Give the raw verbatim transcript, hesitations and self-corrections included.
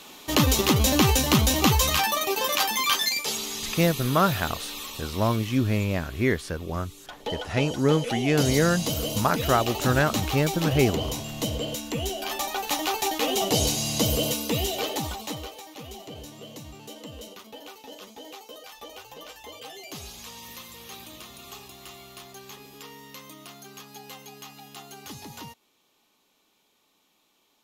"To camp in my house, as long as you hang out here," said one. "If there ain't room for you in the urn, my tribe will turn out and camp in the hayloft."